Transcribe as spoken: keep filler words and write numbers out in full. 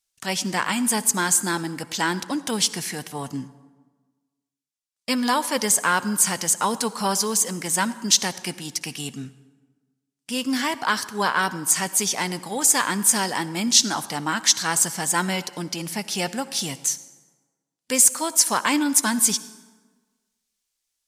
entsprechende Einsatzmaßnahmen geplant und durchgeführt wurden. Im Laufe des Abends hat es Autokorsos im gesamten Stadtgebiet gegeben. Gegen halb acht Uhr abends hat sich eine große Anzahl an Menschen auf der Marktstraße versammelt und den Verkehr blockiert. Bis kurz vor einundzwanzig